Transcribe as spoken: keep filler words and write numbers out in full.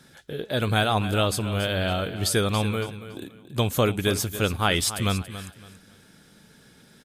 är de här andra som är vid sidan om, de förbereder sig för en heist, men